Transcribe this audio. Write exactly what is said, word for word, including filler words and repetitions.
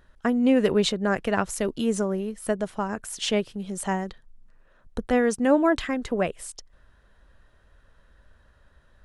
"I knew that we should not get off so easily," said the Fox, shaking his head. "But there is no more time to waste.